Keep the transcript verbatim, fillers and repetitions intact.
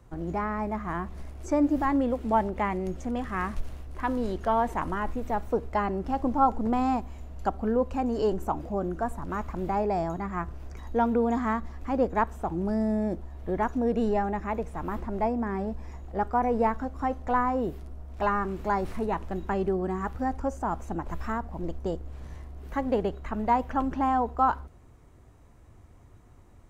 ตรงนี้ได้นะคะเช่นที่บ้านมีลูกบอลกันใช่ไหมคะถ้ามีก็สามารถที่จะฝึกกันแค่คุณพ่อคุณแม่กับคุณลูกแค่นี้เองสองคนก็สามารถทำได้แล้วนะคะลองดูนะคะให้เด็กรับสองมือหรือรับมือเดียวนะคะเด็กสามารถทำได้ไหมแล้วก็ระยะค่อยๆใกล้กลางไกลขยับกันไปดูนะคะเพื่อทดสอบสมรรถภาพของเด็กๆถ้าเด็กๆทำได้คล่องแคล่วก็